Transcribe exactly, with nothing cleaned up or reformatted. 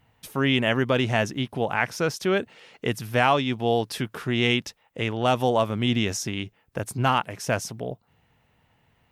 free and everybody has equal access to it, it's valuable to create a level of immediacy that's not accessible.